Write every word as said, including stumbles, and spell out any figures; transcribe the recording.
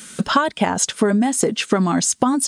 The podcast for a message from our sponsor.